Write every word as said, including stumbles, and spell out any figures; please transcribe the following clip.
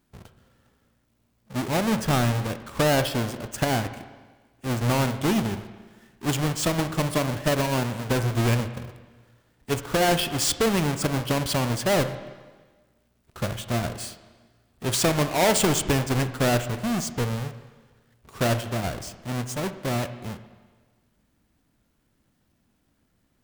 The only time that Crash's attack is non-gated is when someone comes on him head on and doesn't do anything. If Crash is spinning and someone jumps on his head, Crash dies. If someone also spins and hit Crash when he's spinning, Crash dies. And it's like that in